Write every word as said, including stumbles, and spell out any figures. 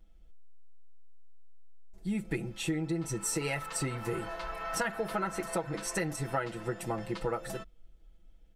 You've been tuned into T F T V. Tackle Fanatics stock an extensive range of Ridge Monkey products that